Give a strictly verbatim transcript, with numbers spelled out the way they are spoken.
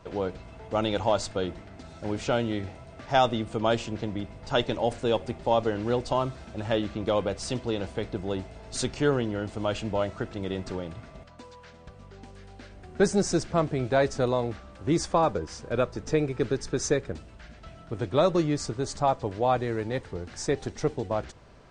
Work running at high speed, and we've shown you how the information can be taken off the optic fibre in real time and how you can go about simply and effectively securing your information by encrypting it end to end. Businesses pumping data along these fibres at up to ten gigabits per second, with the global use of this type of wide area network set to triple by